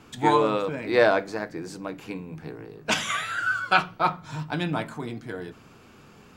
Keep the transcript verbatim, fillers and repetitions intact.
wrong thing. Yeah, exactly. This is my king period. I'm in my queen period.